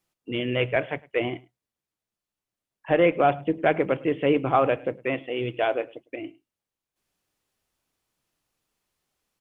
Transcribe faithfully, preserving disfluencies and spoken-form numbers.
निर्णय कर सकते हैं, हर एक वास्तविकता के प्रति सही भाव रख सकते हैं, सही विचार रख सकते हैं।